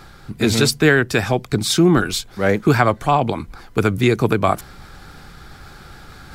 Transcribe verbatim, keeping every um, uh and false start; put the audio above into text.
is mm-hmm. just there to help consumers right. who have a problem with a vehicle they bought.